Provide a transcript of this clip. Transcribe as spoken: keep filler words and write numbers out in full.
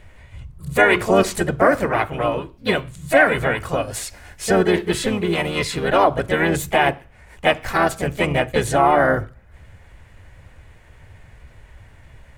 very close to the birth of rock and roll, you know, very, very close. So there, there shouldn't be any issue at all, but there is that that constant thing, that bizarre